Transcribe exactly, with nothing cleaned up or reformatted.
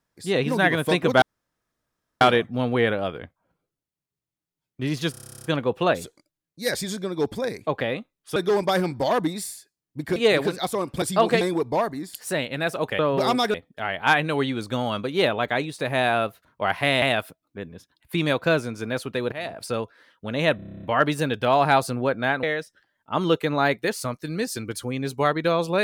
Yeah, he's not going to think about, about it one way or the other. He's just going to go play. So, yes, he's just going to go play. Okay. So I go and buy him Barbies because, yeah, because I saw him play okay. playing with Barbies. Same, and that's okay. So, but I'm not gonna... All right, I know where you was going, but yeah, like I used to have, or I have, goodness, female cousins, and that's what they would have. So when they had Barbies in the dollhouse and whatnot, I'm looking like there's something missing between this Barbie doll's legs.